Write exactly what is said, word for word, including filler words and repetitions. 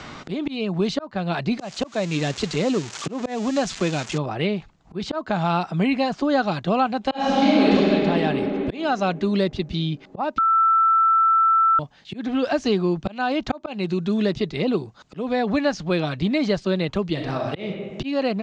ဘင်းဘီရင်ဝေရှောက်ခံကအဓိကချုပ်ကိုင်နေတာဖြစ်တယ်လို့ Global Witness ဖွဲ့ကပြောပါတယ်ဝေရှောက်ခံဟာအမေရိကန်အစိုးရကဒေါ်လာနှစ်သန်းထုတ်ထားရတယ်ဘင်းရစာတူးလည်းဖြစ်ပြီးဝါ U W S A ကိုဗဏ္ဍာရေးထောက်ပံ့နေသူတူလည်းဖြစ်တယ်လို့ Global Witness ဖွဲ့ကဒီနေ့ရက်စွဲနဲ့ထုတ်ပြန်ထားပါတယ်ပြီးခဲ့တဲ့